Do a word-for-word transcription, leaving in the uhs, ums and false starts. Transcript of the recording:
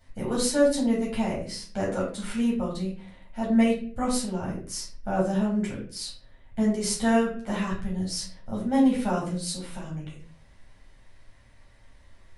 It was certainly the case that Doctor Fleabody had made proselytes by the hundreds and disturbed the happiness of many fathers of family.